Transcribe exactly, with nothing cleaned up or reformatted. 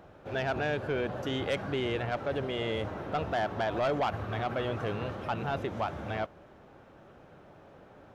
นะครับนั่นก็คือ จี เอ็กซ์ ดี นะครับก็จะมีตั้งแต่แปดร้อยวัตต์นะครับไปจนถึง หนึ่งพันห้าสิบ วัตต์นะครับ